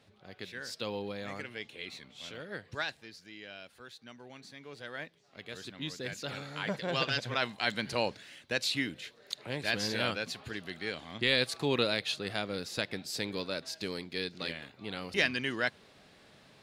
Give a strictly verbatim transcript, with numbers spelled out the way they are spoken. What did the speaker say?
I could sure. stow away Make on. Make it a vacation. Sure. Breath is the uh, first number one single. Is that right? I guess if you say that's, so. I, well, that's what I've, I've been told. That's huge. Thanks, that's, man. Yeah. Uh, that's a pretty big deal, huh? Yeah, it's cool to actually have a second single that's doing good. Like, yeah. you know. Yeah, and the new record.